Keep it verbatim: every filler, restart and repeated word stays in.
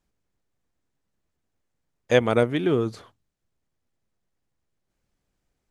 É maravilhoso.